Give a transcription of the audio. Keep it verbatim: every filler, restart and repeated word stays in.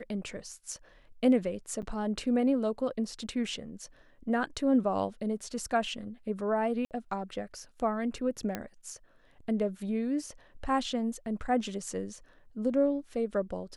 interests, innovates upon too many local institutions not to involve in its discussion a variety of objects foreign to its merits, and of views, passions, and prejudices little favorable to